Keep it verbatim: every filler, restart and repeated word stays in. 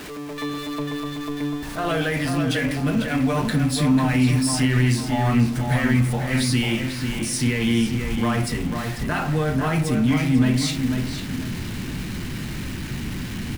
Hello ladies and gentlemen, and welcome to my series on preparing for F C E, C A E writing. That word writing usually makes